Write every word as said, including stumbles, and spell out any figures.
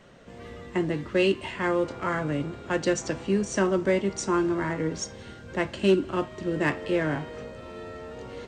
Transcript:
and the great Harold Arlen are just a few celebrated songwriters that came up through that era.